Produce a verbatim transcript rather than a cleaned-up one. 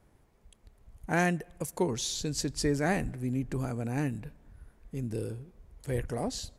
And of course, since it says and, we need to have an and in the where clause.